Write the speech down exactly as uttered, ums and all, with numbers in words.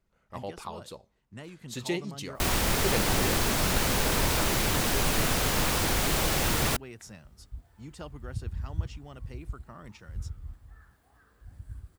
然后跑走。时间一久，这个男人 way it sounds. You tell Progressive how much you want to pay for car insurance,